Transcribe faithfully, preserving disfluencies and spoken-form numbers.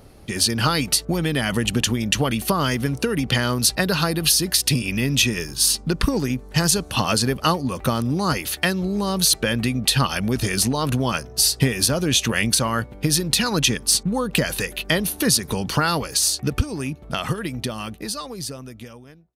inches in height. Women average between twenty-five and thirty pounds and a height of sixteen inches. The Puli has a positive outlook on life and loves spending time with his loved ones. His other strengths are his intelligence, work ethic, and physical prowess. The Puli, a herding dog, is always on the go and